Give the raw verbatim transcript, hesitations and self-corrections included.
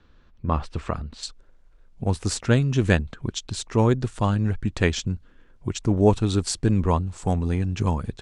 Master Frantz, was the strange event which destroyed the fine reputation which the waters of Spinbronn formerly enjoyed.